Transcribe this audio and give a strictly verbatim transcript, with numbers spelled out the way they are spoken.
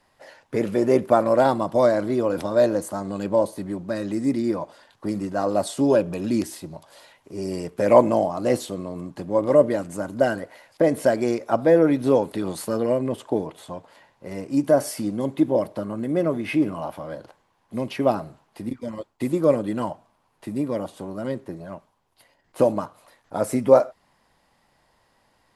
per vedere il panorama. Poi a Rio le favelle stanno nei posti più belli di Rio, quindi da lassù è bellissimo. Eh, però no, adesso non ti puoi proprio azzardare. Pensa che a Belo Horizonte, io sono stato l'anno scorso, eh, i tassi non ti portano nemmeno vicino alla favela, non ci vanno, ti dicono, ti dicono di no, ti dicono assolutamente di no. Insomma, la situazione...